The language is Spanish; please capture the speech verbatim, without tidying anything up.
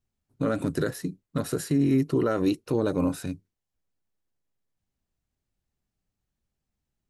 No la encontré así. No sé si tú la has visto o la conoces.